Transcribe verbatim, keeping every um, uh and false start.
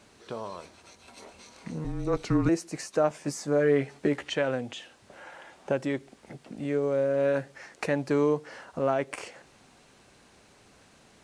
Dawn. Naturalistic stuff is very big challenge that you you uh, can do, like